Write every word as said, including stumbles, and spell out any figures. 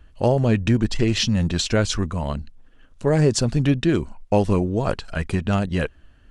All my dubitation and distress were gone, for I had something to do, although what I could not yet